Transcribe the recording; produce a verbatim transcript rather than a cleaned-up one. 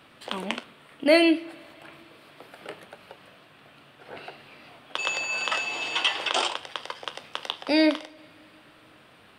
สองหนึ่งอืม